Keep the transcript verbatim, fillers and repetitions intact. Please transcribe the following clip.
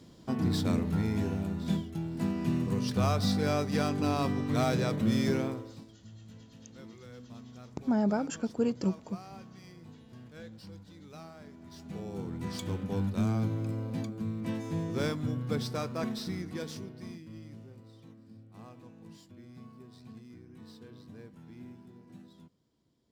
της αρμύρας, μπροστά σε αδιανά μπουκάλια μπύρας. Моя бабушка курит трубку. Έξω κυλάει της πόλης στο ποτάμι. Δε μου πες τα ταξίδια σου τι είδες, αν όπως πήγες γύρισες δεν πήγες.